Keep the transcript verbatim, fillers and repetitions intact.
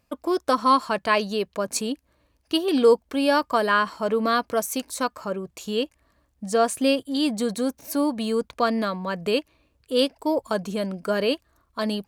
अर्को तह हटाइएपछि, केही लोकप्रिय कलाहरूमा प्रशिक्षकहरू थिए जसले यी जुजुत्सु व्युत्पन्नमध्ये एकको अध्ययन गरे अनि